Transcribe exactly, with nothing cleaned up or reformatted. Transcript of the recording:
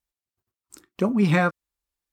Don't we have